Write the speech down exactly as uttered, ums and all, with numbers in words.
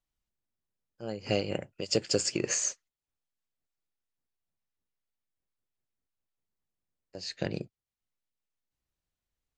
はいはいはい。めちゃくちゃ好きです。確かに。